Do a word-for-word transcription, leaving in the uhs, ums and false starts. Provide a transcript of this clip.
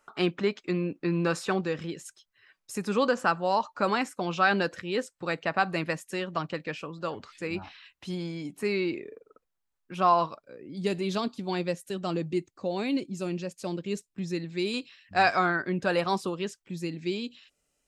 implique une, une notion de risque. C'est toujours de savoir comment est-ce qu'on gère notre risque pour être capable d'investir dans quelque chose d'autre, tu sais. Puis, tu sais, genre, il y a des gens qui vont investir dans le Bitcoin, ils ont une gestion de risque plus élevée, euh, un, une tolérance au risque plus élevée.